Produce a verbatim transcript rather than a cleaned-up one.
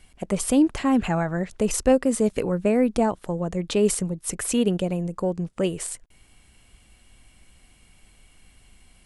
At the same time, however, they spoke as if it were very doubtful whether Jason would succeed in getting the Golden Fleece.